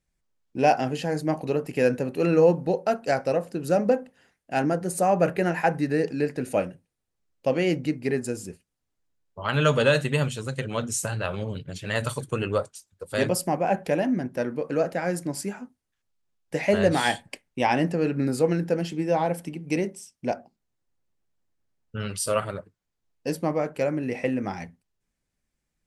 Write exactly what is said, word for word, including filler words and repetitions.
لا مفيش حاجه اسمها قدراتي كده، انت بتقول اللي هو ببقك اعترفت بذنبك على الماده الصعبه، بركنها لحد دي- ليله الفاينل، طبيعي تجيب جريد زي الزفت. وانا لو بدات بيها مش هذاكر المواد السهله عموما عشان هي تاخد كل الوقت، انت يبقى فاهم. اسمع بقى الكلام، ما انت الب- الوقت عايز نصيحه تحل ماشي. معاك، يعني انت بال- بالنظام اللي انت ماشي بيه ده عارف تجيب جريدز؟ لا. امم بصراحه لا. اسمع بقى الكلام اللي يحل معاك.